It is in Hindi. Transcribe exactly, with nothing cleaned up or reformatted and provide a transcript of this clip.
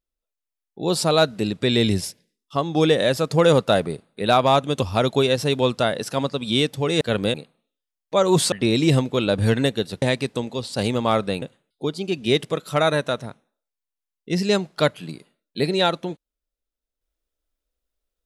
वो साला दिल पे ले लिस। हम बोले ऐसा थोड़े होता है बे, इलाहाबाद में तो हर कोई ऐसा ही बोलता है, इसका मतलब ये थोड़े कर में। पर उस डेली हमको लभेड़ने के चक्कर है कि तुमको सही में मार देंगे। कोचिंग के गेट पर खड़ा रहता था, इसलिए हम कट लिए। लेकिन यार तुम